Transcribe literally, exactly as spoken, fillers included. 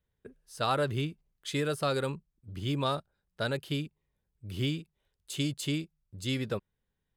సారధి, క్షీరసాగరం, భీమా, తనిఖీ, ఘీ, ఛీ ఛీ, జీవితం.